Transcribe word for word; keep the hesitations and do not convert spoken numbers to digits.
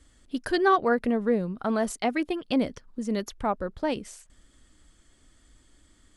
He could not work in a room unless everything in it was in its proper place.